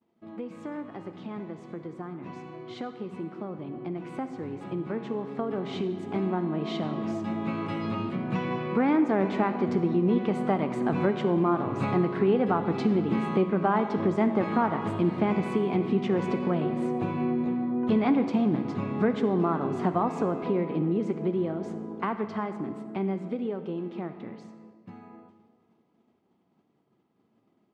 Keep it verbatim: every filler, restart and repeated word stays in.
They serve as a canvas for designers, showcasing clothing and accessories in virtual photo shoots and runway shows. Brands are attracted to the unique aesthetics of virtual models and the creative opportunities they provide to present their products in fantasy and futuristic ways. In entertainment, virtual models have also appeared in music videos, advertisements, and as video game characters.